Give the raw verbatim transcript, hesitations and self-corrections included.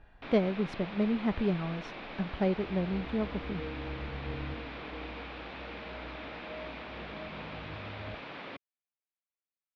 There we spent many happy hours and played at learning geography.